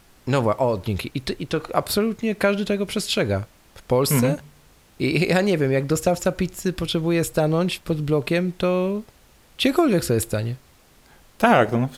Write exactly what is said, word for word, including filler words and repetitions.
No właśnie, o, dzięki. I to, I to absolutnie każdy tego przestrzega. W Polsce? Mhm. I ja nie wiem, jak dostawca pizzy potrzebuje stanąć pod blokiem, to gdziekolwiek sobie stanie. Tak, no,